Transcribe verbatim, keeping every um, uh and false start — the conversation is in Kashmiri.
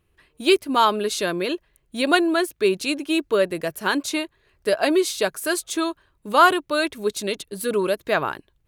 یِتھۍ معاملہٕ شٲمِل یِمن منٛز پیچیدگی پٲدٕ گژھان چھِ تہٕ أمِس شخصَس چھُ وارٕ پٲٹھۍ وٕچھنٕچ ضروٗرت پٮ۪وان۔